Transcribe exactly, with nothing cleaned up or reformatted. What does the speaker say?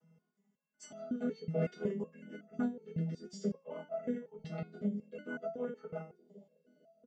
Zahlreiche weitere Immobilien gelangten in den Besitz der Brauerei, unter anderem in der Bürgerbräukeller.